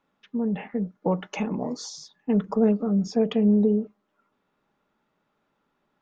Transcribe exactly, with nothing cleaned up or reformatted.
Richmond had bought camels, and Clive uncertainly